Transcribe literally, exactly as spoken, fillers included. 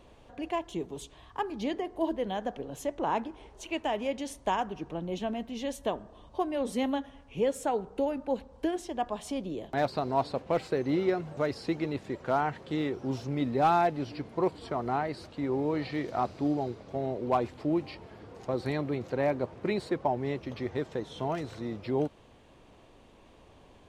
aplicativos. A medida é coordenada pela CEPLAG, Secretaria de Estado de Planejamento e Gestão. Romeu Zema ressaltou a importância da parceria. Essa nossa parceria vai significar que os milhares de profissionais que hoje atuam com o iFood, fazendo entrega principalmente de refeições e de outros